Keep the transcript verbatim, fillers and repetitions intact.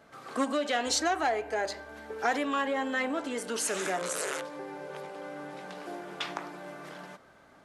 Գուգո ջան, ինչ լավ ա եկար։ Արի Մարիաննայի մոտ ես դուրս եմ գալիս։